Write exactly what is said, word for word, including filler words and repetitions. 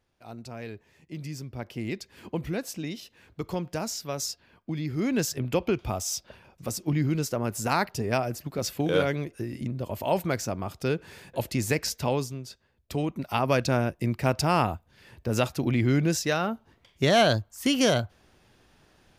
Anteil in diesem Paket. Und plötzlich bekommt das, was Uli Hoeneß im Doppelpass, was Uli Hoeneß damals sagte, ja, als Lukas Vogelsang ja. ihn darauf aufmerksam machte, auf die sechstausend toten Arbeiter in Katar. Da sagte Uli Hoeneß ja, ja, sicher.